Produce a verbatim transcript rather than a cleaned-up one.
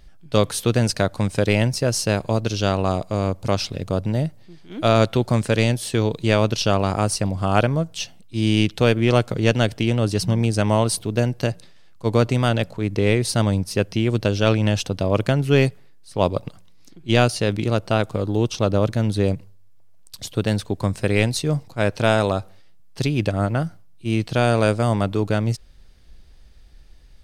dok studentska konferencija se održala uh, prošle godine. Mm-hmm. Uh, tu konferenciju je održala Asija Muharemović i to je bila jedna aktivnost gdje smo mi zamolili studente kogod ima neku ideju, samo inicijativu da želi nešto da organizuje, slobodno. I Asija je bila ta koja je odlučila da organizuje studentsku konferenciju koja je trajala tri dana i trajala je veoma duga.